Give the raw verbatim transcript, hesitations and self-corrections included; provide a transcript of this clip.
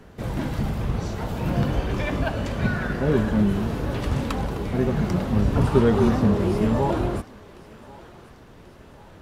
はい、ありがとうございます。